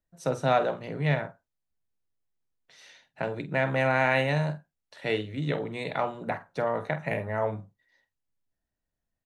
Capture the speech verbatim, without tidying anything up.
Sơ sơ cho mình hiểu nha. Thằng Vietnam Airlines á, thì ví dụ như ông đặt cho khách hàng ông